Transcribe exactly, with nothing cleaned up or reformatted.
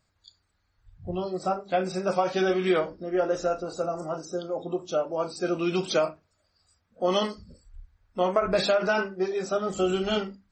Bunu insan kendisinde fark edebiliyor. Nebi Aleyhisselatü Vesselam'ın hadislerini okudukça, bu hadisleri duydukça, onun normal beşerden bir insanın sözünün